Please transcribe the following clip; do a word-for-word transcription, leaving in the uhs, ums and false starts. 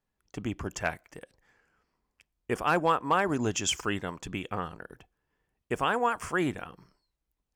to be protected. If I want my religious freedom to be honored, if I want freedom,